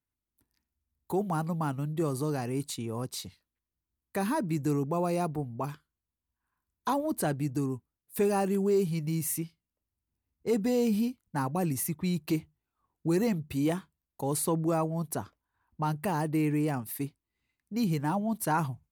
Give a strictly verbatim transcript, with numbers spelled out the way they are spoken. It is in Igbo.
ka ụmụ anụmanụ ndị ọzọ ghara ịchị ya ọchị. Ka ha bidoro gbawa ya bụ mgba, anwụnta bidoro fegharịwa ehi n'isi, ebe ehi na-agbalịsikwa ike were mpi ya ka ọ sọgbuo anwụnta, ma nke a adịrị ya mfe n'ihi na anwụnta ahụ